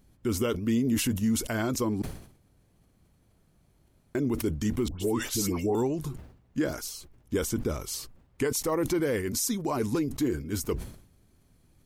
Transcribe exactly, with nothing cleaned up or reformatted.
Does that mean you should use ads on and with the deepest voice in the world? Yes. Yes, it does. Get started today and see why LinkedIn is the